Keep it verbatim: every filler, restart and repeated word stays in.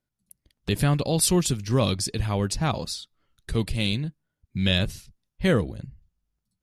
They found all sorts of drugs at Howard's house: cocaine, meth, heroin.